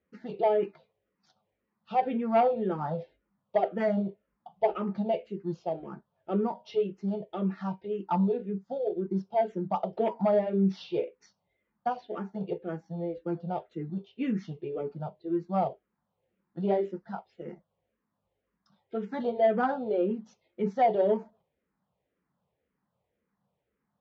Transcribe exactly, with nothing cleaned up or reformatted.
a bit like having your own life, but then, but I'm connected with someone. I'm not cheating. I'm happy. I'm moving forward with this person, but I've got my own shit. That's what I think your person is waking up to, which you should be waking up to as well. With the Ace of Cups here. Fulfilling their own needs instead of